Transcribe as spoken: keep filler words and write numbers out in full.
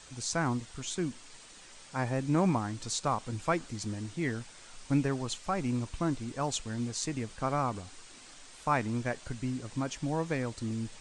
the sound of pursuit. I had no mind to stop and fight these men here, when there was fighting aplenty elsewhere in the city of Carrara, fighting that could be of much more avail to me